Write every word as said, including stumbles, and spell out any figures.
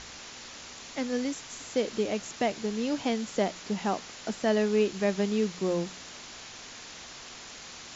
Analysts said they expect the new handset to help accelerate revenue growth.